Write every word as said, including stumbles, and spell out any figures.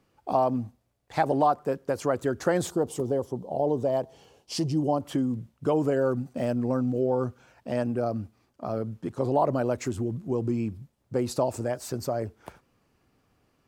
um, have a lot that, that's right there. Transcripts are there for all of that. Should you want to go there and learn more, and um, uh, because a lot of my lectures will, will be based off of that, since I